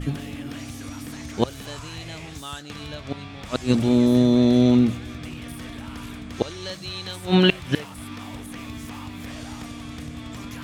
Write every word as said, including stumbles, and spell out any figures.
والذين هم عن اللغو معرضون والذين هم